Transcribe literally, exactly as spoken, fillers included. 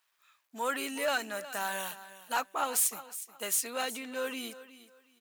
mórí lé ọ̀nà tààrà lápá òsì tẹ̀síwájú lórí